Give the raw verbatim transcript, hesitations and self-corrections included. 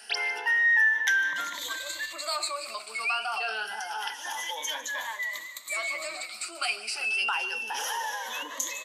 不知道说什么胡说八道。对对对啊！然后他就是出门一瞬间，马云买。